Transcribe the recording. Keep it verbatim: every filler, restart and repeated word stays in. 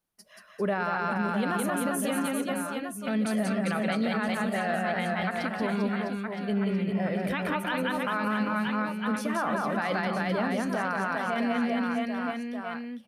oder ignorieren das ein bisschen. Und genau, Benny hat ein Praktikum in im Krankenhaus angefangen. Und ja, und die beiden, die lernen da kennen.